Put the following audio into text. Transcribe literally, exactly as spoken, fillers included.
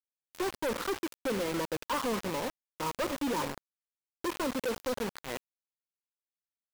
Chanson traditionnelle avec arrangement par Bob Dylan. Aucune indication contraire.